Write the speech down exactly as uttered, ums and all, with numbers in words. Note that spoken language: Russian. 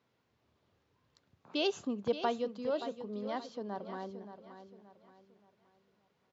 песни где поет ежик у меня все нормально